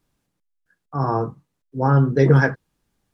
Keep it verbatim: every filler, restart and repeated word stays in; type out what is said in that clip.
Uh, one, they don't have